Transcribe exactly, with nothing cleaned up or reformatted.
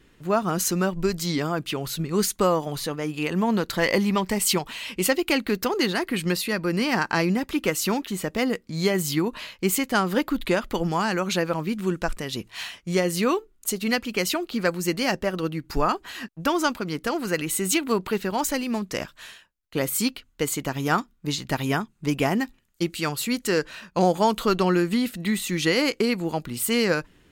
Voir un summer body, hein, et puis on se met au sport, on surveille également notre alimentation. Et ça fait quelque temps déjà que je me suis abonnée à, à une application qui s'appelle Yazio, et c'est un vrai coup de cœur pour moi, alors j'avais envie de vous le partager. Yazio, c'est une application qui va vous aider à perdre du poids. Dans un premier temps, vous allez saisir vos préférences alimentaires. Classique, pescétarien, végétarien, vegan. Et puis ensuite, on rentre dans le vif du sujet et vous remplissez... Euh,